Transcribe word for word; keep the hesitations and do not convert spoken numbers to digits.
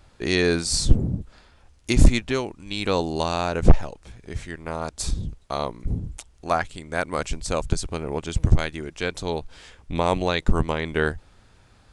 is if you don't need a lot of help, if you're not um, lacking that much in self-discipline, it will just provide you a gentle, mom-like reminder